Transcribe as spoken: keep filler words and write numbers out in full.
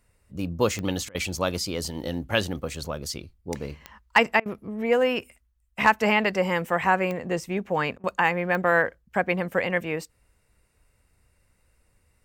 the Bush administration's legacy is and, and President Bush's legacy will be? I, I really have to hand it to him for having this viewpoint. I remember prepping him for interviews.